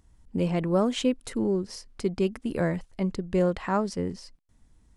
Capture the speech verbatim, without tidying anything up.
They had well-shaped tools to dig the earth and to build houses.